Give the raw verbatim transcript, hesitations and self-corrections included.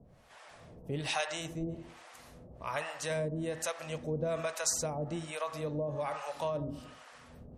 في الحديث عن جارية بن قدامة السعدي رضي الله عنه قال: